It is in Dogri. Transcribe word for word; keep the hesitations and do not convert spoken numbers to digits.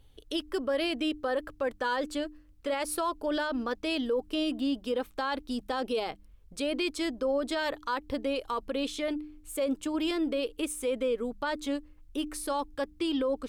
इक ब'रे दी परख पड़ताल च त्रै सौ कोला मते लोकें गी गिरफ्तार कीता गेआ ऐ, जेह्‌दे च दो ज्हार अट्ठ दे आपरेशन सेंचुरियन दे हिस्से दे रूपा च इक सौ कत्ती लोक